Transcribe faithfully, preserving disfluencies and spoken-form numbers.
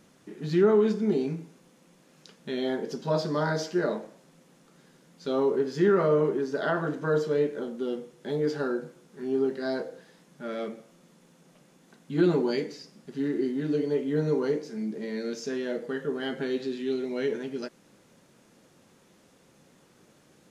Zero is the mean, and it's a plus or minus scale. So if zero is the average birth weight of the Angus herd, and you look at uh, yearling weights, if you're, if you're looking at yearling weights, and, and let's say uh, Quaker Rampage's yearling weight, I think it's like